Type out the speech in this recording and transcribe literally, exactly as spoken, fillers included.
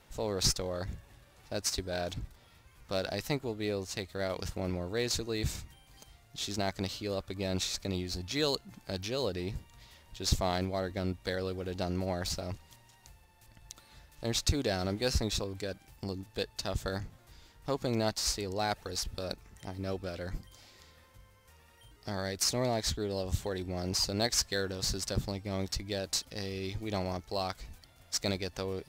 full restore. That's too bad. But I think we'll be able to take her out with one more Razor Leaf. She's not going to heal up again. She's going to use agil agility, which is fine. Water Gun barely would have done more, so... There's two down. I'm guessing she'll get a little bit tougher. Hoping not to see a Lapras, but I know better. Alright, Snorlax grew to level forty-one, so next Gyarados is definitely going to get a... We don't want block. It's going to get the